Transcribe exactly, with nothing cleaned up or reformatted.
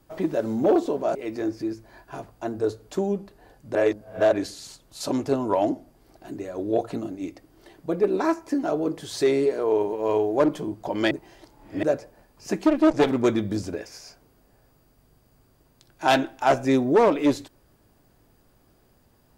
happy that most of our agencies have understood that that is something wrong and they are working on it. But the last thing I want to say or, or want to comment is that security is everybody's business. And as the world is